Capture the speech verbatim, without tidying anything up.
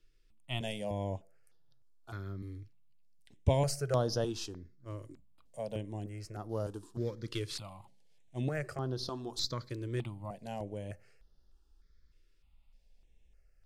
and they are um, bastardization, uh, I don't mind using that word, of what the gifts are. And we're kind of somewhat stuck in the middle right now, where